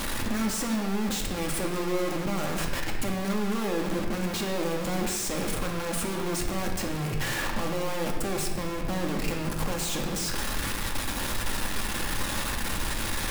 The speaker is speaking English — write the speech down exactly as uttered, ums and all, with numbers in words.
No sound reached me from the world above, and no word that my jailer vouchsafed when my food was brought to me, although I at first bombarded him with questions.